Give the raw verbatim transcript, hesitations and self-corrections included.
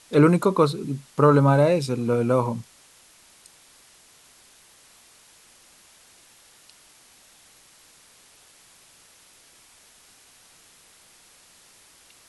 El único cos- el problema era ese, lo del ojo.